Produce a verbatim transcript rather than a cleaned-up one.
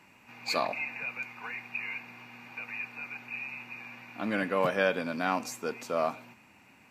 So I'm going to go ahead and announce that uh,